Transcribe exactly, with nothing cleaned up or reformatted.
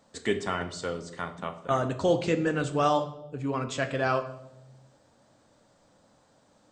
It's good times, so it's kind of tough. Uh, Nicole Kidman as well, if you want to check it out.